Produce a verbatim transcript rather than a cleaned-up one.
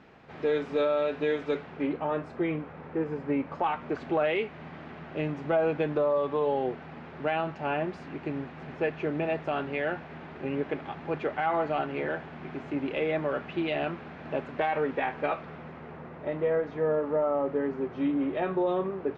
There's uh, there's the, the on-screen, this is the clock display, and rather than the little round times, you can set your minutes on here, and you can put your hours on here. You can see the A M or a P M. That's battery backup. And there's your uh, there's the G E emblem, the